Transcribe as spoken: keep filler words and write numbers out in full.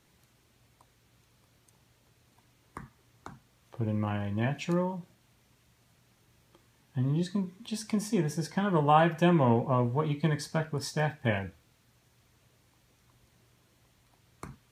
Put in my natural. And you just can, just can see this is kind of a live demo of what you can expect with StackPad.